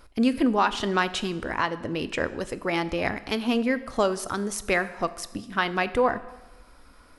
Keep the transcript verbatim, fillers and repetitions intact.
And you can wash in my chamber, added the Major with a grand air, and hang your clothes on the spare hooks behind my door.